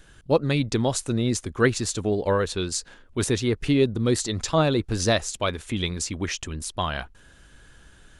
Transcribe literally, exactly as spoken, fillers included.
What made Demosthenes the greatest of all orators was that he appeared the most entirely possessed by the feelings he wished to inspire.